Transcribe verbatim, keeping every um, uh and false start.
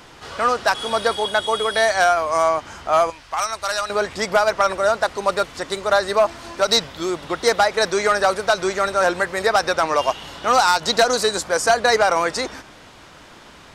तेणु ताकू कोटना कोट गोटे पालन कर ठीक भाव पालन कर चेकिंग करी गोटे बाइक दुई जन जाऊँ दुई जन हेलमेट पिंधे बाध्यतामूलक तेणु आज स्पेशल ड्राइव आरंभ होती